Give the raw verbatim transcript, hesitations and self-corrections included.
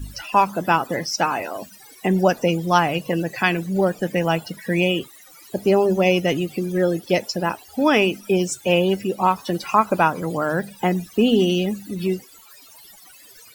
talk about their style and what they like and the kind of work that they like to create. But the only way that you can really get to that point is A, if you often talk about your work, and B, you